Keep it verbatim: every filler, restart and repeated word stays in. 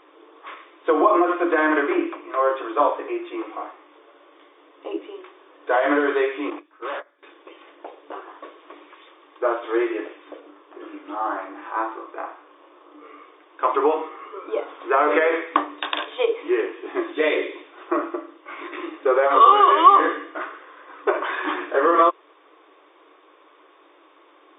So what must the diameter be in order to result to eighteen pi? eighteen. Diameter is eighteen. Correct. That's radius nine, half of that. Comfortable? Yes. Is that okay? Yes. Yes. Yes. So then we'll put it in here. Everyone else?